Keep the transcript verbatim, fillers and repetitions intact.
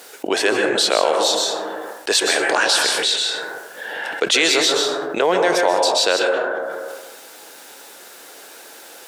within themselves, "This man blasphemes." But Jesus, knowing their thoughts, said,